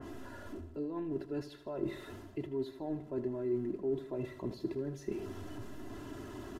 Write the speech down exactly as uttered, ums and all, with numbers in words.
Along with West Fife, it was formed by dividing the Old Fife constituency.